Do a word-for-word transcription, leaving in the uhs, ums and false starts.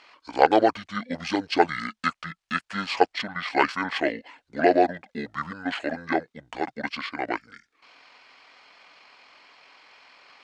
রাঙামাটিতে অভিযান চালিয়ে একটি একে সাতচল্লিশ রাইফেল সহ গোলাবারুদ ও বিভিন্ন সরঞ্জাম উদ্ধার করেছে সেনাবাহিনী।